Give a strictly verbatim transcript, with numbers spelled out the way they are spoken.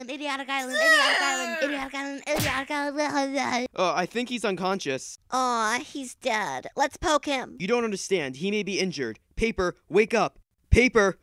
Idiotic island, idiotic island, idiotic island, idiotic island. Oh, I think he's unconscious. Aw, he's dead. Let's poke him. You don't understand. He may be injured. Paper, wake up. Paper.